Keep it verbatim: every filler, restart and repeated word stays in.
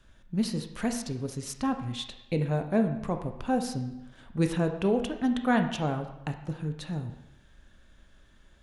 Missus Presty was established in her own proper person, with her daughter and grandchild at the hotel.